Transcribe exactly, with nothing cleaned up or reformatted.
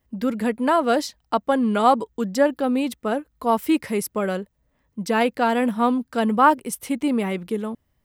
दुर्घटनावश अपन नब उज्जर कमीज पर कॉफी खसि पड़ल जाहि कारण हम कनबाक स्थितिमे आबि गेलहुँ।